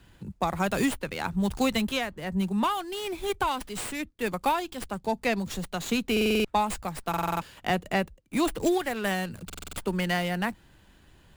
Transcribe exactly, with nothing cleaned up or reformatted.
parhaita ystäviä. Mutta kuitenkin, että et, niinku, mä oon niin hitaasti syttyvä kaikesta kokemuksesta, shiti, paskasta, että et just uudelleen ja nä-